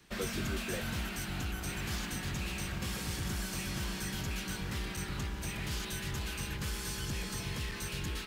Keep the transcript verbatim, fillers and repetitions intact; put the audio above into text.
s'il vous plaît.